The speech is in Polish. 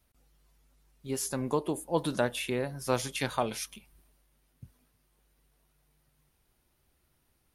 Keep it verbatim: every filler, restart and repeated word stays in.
"Jestem gotów oddać je za życie Halszki."